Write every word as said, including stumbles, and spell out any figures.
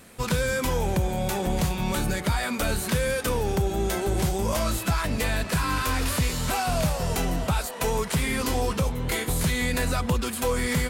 Ми зникаєм без сліду. Останнє таксі. Пас по тілу, доки всі не забудуть свої